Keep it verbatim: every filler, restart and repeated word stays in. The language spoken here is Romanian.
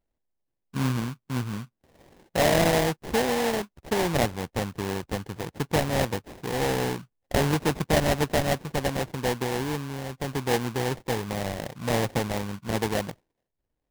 Mhm, mhm. Uh, ce, ce urmează pentru, pentru voi? Ce plane aveți? Uh, aș zice ce plane aveți anul acesta, dar mai sunt doar două luni, uh, pentru două mii douăzeci și trei mă, mă refer mai, mai degrabă.